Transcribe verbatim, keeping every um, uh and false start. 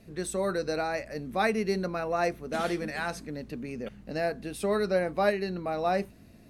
disorder that I invited into my life without even asking it to be there. And that disorder that I invited into my life